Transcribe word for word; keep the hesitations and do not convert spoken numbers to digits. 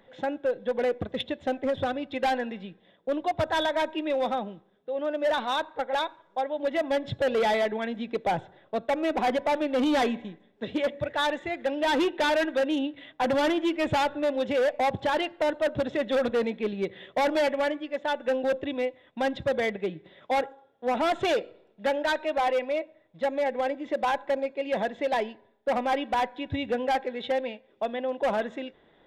संत जो बड़े प्रतिष्ठित संत हैं स्वामी चिदानंद जी, उनको पता लगा कि मैं वहां हूं, तो उन्होंने मेरा हाथ पकड़ा और वो मुझे मंच पे ले आए अडवाणी जी के पास, और तब मैं भाजपा में नहीं आई थी। तो एक प्रकार से गंगा ही कारण बनी अडवाणी जी के साथ में मुझे औपचारिक तौर पर फिर से जोड़ देने के लिए, और मैं अडवाणी जी के साथ गंगोत्री में मंच पर बैठ गई। और वहां से गंगा के बारे में जब मैं अडवाणी जी से बात करने के लिए हर्षिल आई तो हमारी बातचीत हुई गंगा के विषय में, और मैंने उनको हर्षिल